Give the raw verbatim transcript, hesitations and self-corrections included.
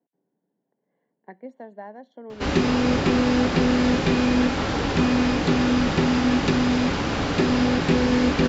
Aquestes dades són únicament